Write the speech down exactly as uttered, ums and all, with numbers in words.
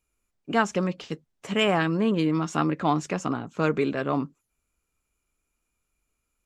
ganska mycket träning i en massa amerikanska sådana förebilder om